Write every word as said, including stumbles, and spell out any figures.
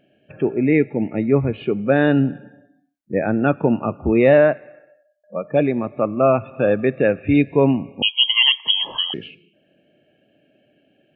إليكم أيها الشبان لأنكم أقوياء وكلمة الله ثابتة فيكم.